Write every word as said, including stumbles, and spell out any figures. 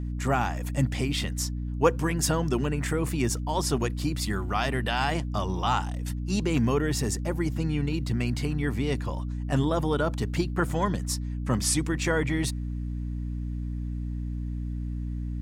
drive, and patience. What brings home the winning trophy is also what keeps your ride or die alive. eBay Motors has everything you need to maintain your vehicle and level it up to peak performance, from superchargers